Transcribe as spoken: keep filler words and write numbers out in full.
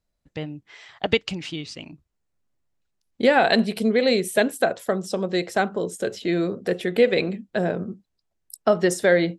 been a bit confusing. Yeah, and you can really sense that from some of the examples that you that you're giving um, of this very